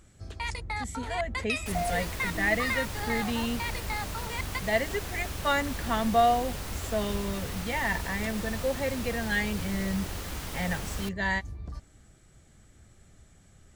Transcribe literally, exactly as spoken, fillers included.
to see how it tastes. Like, that is a pretty that is a pretty fun combo. So yeah, I am gonna go ahead and get a line in, and I'll see you guys.